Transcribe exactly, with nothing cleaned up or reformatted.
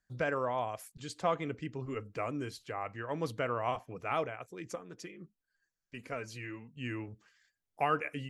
better off just talking to people who have done this job. You're almost better off without athletes on the team because you, you aren't,